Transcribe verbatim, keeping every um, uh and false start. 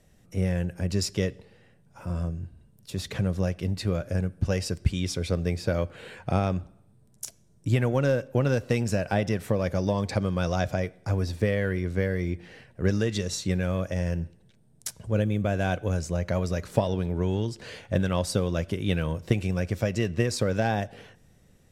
and I just get um, just kind of like into a, in a place of peace or something. So, um, you know, one of one of the things that I did for like a long time in my life, I, I was very, very religious, you know, and what I mean by that was like I was like following rules, and then also like, you know, thinking like if I did this or that,